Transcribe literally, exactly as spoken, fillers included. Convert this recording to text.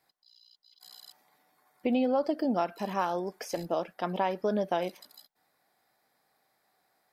Bu'n aelod o Gyngor Parhaol Lucsemburg am rai blynyddoedd.